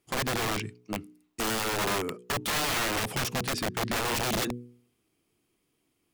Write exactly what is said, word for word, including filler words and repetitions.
Premier des horlogers. Mmh. Et euh, autant euh, en Franche-Comté, c'est le pays de l'horlogerie,